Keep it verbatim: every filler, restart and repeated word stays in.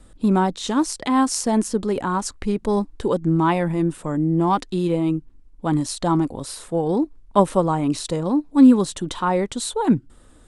He might just as sensibly ask people to admire him for not eating when his stomach was full, or for lying still when he was too tired to swim.